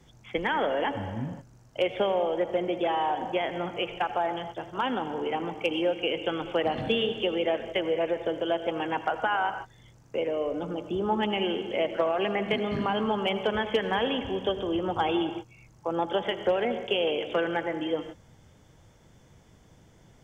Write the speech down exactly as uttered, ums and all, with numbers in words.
Senado, ¿verdad? Uh-huh. Eso depende, ya ya nos escapa de nuestras manos. Hubiéramos querido que esto no fuera así, que hubiera se hubiera resuelto la semana pasada, pero nos metimos en el eh, probablemente en un mal momento nacional y justo estuvimos ahí con otros sectores que fueron atendidos